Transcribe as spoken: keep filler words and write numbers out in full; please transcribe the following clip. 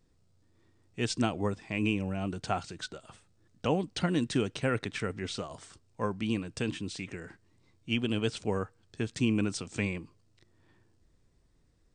It's not worth hanging around the toxic stuff. Don't turn into a caricature of yourself or be an attention seeker, even if it's for fifteen minutes of fame.